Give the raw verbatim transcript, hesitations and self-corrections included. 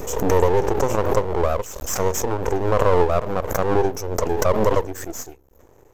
Gairebé totes rectangulars, segueixen un ritme regular marcant l'horitzontalitat de l'edifici.